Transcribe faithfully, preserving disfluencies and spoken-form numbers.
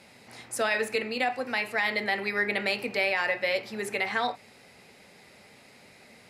So I was gonna meet up with my friend and then we were gonna make a day out of it. He was gonna help